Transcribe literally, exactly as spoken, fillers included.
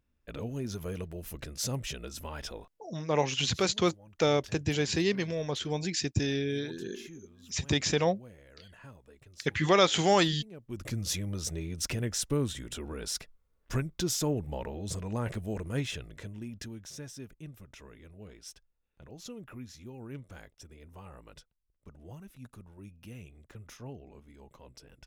Alors, je ne sais pas si toi, tu as peut-être déjà essayé, mais moi, on m'a souvent dit que c'était c'était excellent. Et puis voilà, souvent, ils... with consumers' needs can expose you to risk. Print-to-sold models and a lack of automation can lead to excessive inventory and waste, and also increase your impact to the environment. But what if you could regain control over your content?